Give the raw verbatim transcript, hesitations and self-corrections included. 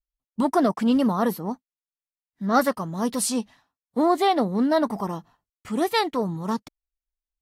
僕の国にもあるぞ。なぜか毎年、大勢の女の子からプレゼントをもらって